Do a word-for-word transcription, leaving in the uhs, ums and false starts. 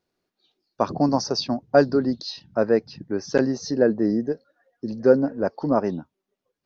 Par condensation aldolique avec le salicylaldéhyde, il donne la coumarine.